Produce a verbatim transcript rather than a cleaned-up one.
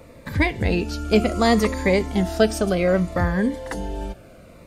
Crit rate. If it lands a crit, inflicts a layer of burn.